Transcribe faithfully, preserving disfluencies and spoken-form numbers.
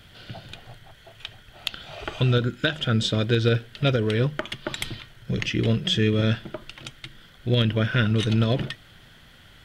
On the left hand side there's a, another reel which you want to uh, wind by hand with a knob.